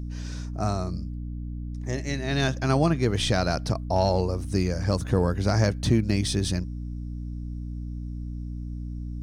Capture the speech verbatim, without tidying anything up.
Um, and and and I, and I want to give a shout out to all of the uh, healthcare workers. I have two nieces and